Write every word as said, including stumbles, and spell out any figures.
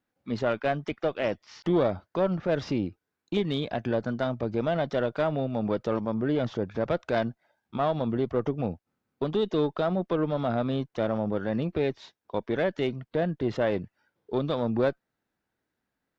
misalkan TikTok Ads. Dua, konversi. Ini adalah tentang bagaimana cara kamu membuat calon pembeli yang sudah didapatkan mau membeli produkmu. Untuk itu, kamu perlu memahami cara membuat landing page, copywriting, dan desain untuk membuat